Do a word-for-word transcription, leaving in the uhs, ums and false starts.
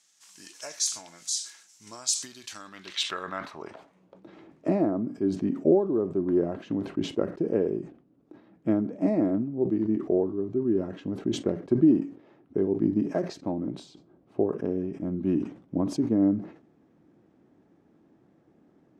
The exponents must be determined experimentally. M is the order of the reaction with respect to A, and N will be the order of the reaction with respect to B. They will be the exponents for A and B. Once again,